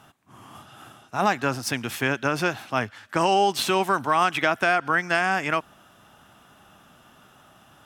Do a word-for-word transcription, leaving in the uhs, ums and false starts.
That like doesn't seem to fit, does it? Like gold, silver, and bronze, you got that? Bring that, you know.